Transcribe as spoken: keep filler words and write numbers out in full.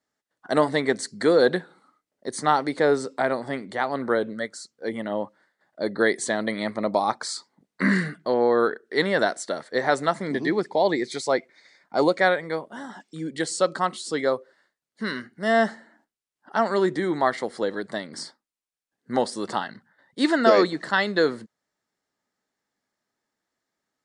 I don't think it's good. It's not because I don't think Gatlin bread makes, you know, a great sounding amp in a box or any of that stuff. It has nothing to do with quality. It's just like, I look at it and go, ah, you just subconsciously go, hmm, nah, I don't really do Marshall flavored things most of the time. Even though right. you kind of